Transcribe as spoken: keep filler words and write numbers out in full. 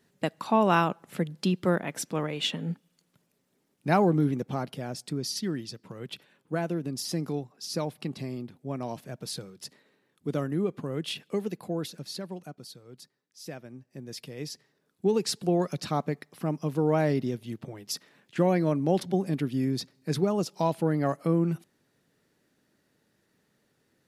that call out for deeper exploration. Now we're moving the podcast to a series approach rather than single, self-contained, one-off episodes. With our new approach, over the course of several episodes, seven in this case, we'll explore a topic from a variety of viewpoints, drawing on multiple interviews as well as offering our own